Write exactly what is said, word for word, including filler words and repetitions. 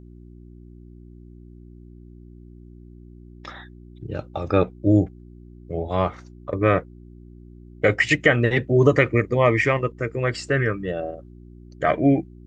Ya aga U. Oha. Aga. Ya küçükken de hep U'da takılırdım abi. Şu anda takılmak istemiyorum ya. Ya U